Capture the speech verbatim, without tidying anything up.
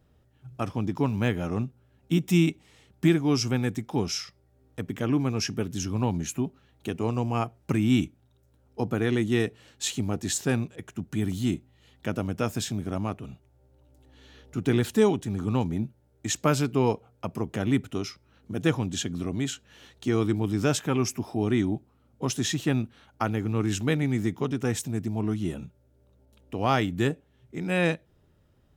αρχοντικών μέγαρων ή τι πύργος Βενετικός, επικαλούμενος υπέρ της γνώμης του και το όνομα Πριή, όπερ έλεγε σχηματισθέν εκ του πυργή, κατά μετάθεσιν γραμμάτων. Του τελευταίου την γνώμην εισπάζετο απροκαλύπτος, μετέχον της εκδρομής, και ο δημοδιδάσκαλος του χωρίου, ως της είχεν ανεγνωρισμένην ειδικότητα στην ετυμολογίαν. Το άιντε είναι